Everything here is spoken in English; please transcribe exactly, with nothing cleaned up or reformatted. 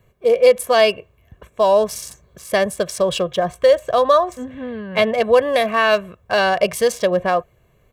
it, it's like false sense of social justice almost, mm-hmm. and it wouldn't have uh, existed without